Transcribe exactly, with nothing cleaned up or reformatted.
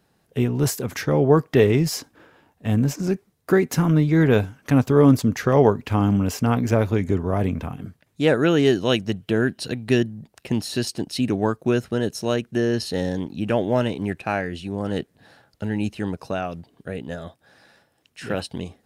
a list of trail work days, and this is a great time of the year to kind of throw in some trail work time when it's not exactly a good riding time. Yeah, it really is. Like, the dirt's a good consistency to work with when it's like this, and you don't want it in your tires. You want it underneath your McLeod right now. Trust yeah. me.